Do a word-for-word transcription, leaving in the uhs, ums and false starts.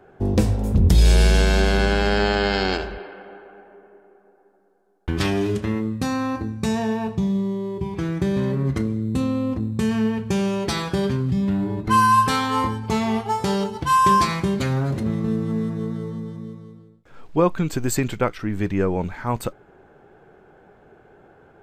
Welcome to this introductory video on how to